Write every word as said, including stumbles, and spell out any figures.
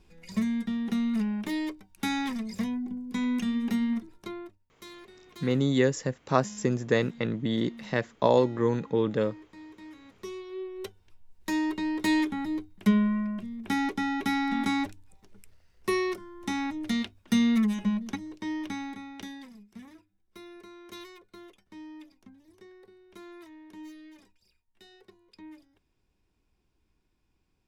Many years have passed since then, and we have all grown older.